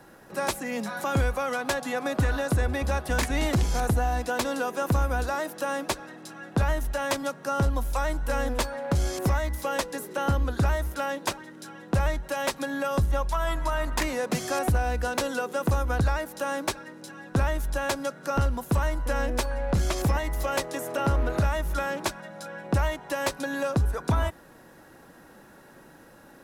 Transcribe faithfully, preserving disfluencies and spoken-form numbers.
Forever and a day, me tell you, say me got your zine. Cause I gonna love you for a lifetime. Lifetime, you call me fine time. Fight, fight, this time my lifeline. Tight, tight, me love you, wine, wine, baby. Cause I gonna love you for a lifetime. Lifetime, you call me fine time. Fight, fight, this time my lifeline. Tight, tight, me love you, wine.